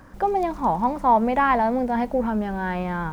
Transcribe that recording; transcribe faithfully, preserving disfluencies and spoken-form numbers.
ก็มันยังขอห้องซ้อมไม่ได้แล้วมึงจะให้กูทำยังไงอ่ะ